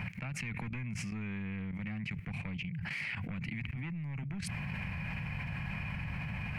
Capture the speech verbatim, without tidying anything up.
Та, це як один з варіантів походження. От, і відповідно робуст